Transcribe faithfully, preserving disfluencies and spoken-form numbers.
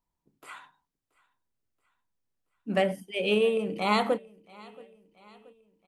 بس ايه، يعني انا كنت